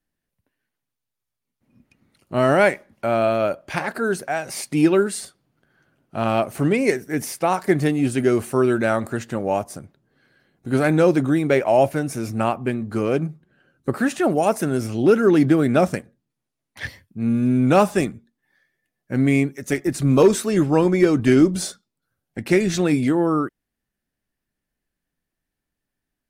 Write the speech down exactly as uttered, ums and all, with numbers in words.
All right. Uh, Packers at Steelers. Uh, for me, it, its stock continues to go further down Christian Watson because I know the Green Bay offense has not been good, but Christian Watson is literally doing nothing. Nothing. I mean, it's a, it's mostly Romeo Doubs. Occasionally, you're